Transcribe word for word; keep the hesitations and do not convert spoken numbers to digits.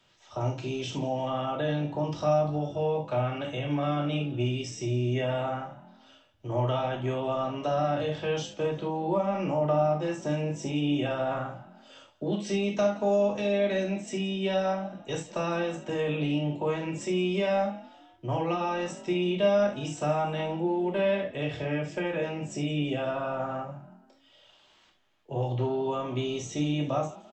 Frankismoaren kontra borrokan emanik bizia. Nora joan da errespetua, nora dezentzia. Utzitako erentzia, ez da ez delinkuentzia. Nola ez dira izanen gure erreferentzia. Orduan bizi